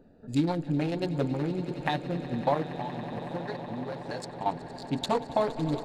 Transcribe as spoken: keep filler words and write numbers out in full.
Zealand commanded the Marine Detachment embarked on the frigate U S S Commerce. He took part in the